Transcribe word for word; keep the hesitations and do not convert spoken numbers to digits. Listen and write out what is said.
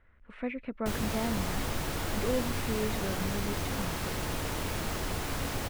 for Frederick had broken down now, and all his fears were of no use to comfort.